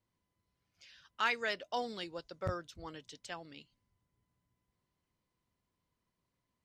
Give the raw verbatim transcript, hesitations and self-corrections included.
I read only what the birds wanted to tell me.